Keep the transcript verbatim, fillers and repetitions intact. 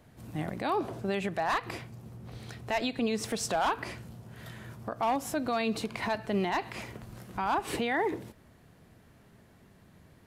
There we go. So there's your back. That you can use for stock. We're also going to cut the neck off here.